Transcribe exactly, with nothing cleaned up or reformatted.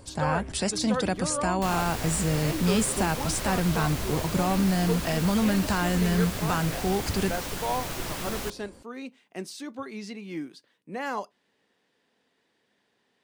Ta przestrzeń, która powstała z miejsca po starym banku, ogromnym, monumentalnym banku, który